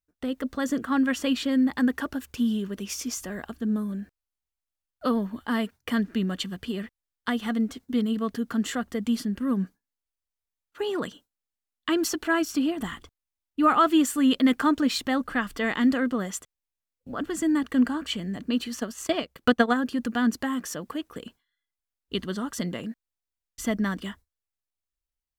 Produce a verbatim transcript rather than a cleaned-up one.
take a pleasant conversation and a cup of tea with a sister of the moon. Oh, I can't be much of a peer. I haven't been able to construct a decent room. Really? I'm surprised to hear that. You are obviously an accomplished spellcrafter and herbalist. What was in that concoction that made you so sick, but allowed you to bounce back so quickly? It was Oxenbane, said Nadia.